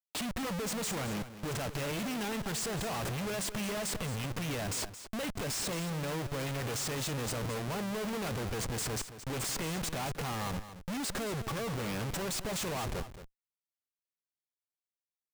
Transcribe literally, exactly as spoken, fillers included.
Keep your business running with up to eighty-nine percent off U S P S and U P S. Make the same no-brainer decision as over one million other businesses with Stamps dot com. Use code PROGRAM for a special offer.